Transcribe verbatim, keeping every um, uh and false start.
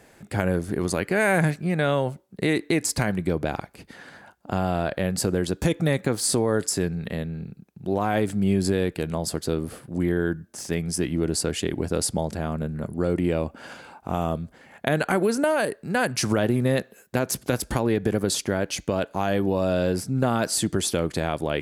kind of, it was like, eh, you know, it, it's time to go back. Uh, and so there's a picnic of sorts and, and live music and all sorts of weird things that you would associate with a small town and a rodeo. Um, and I was not, not dreading it. That's, that's probably a bit of a stretch, but I was not super stoked to have like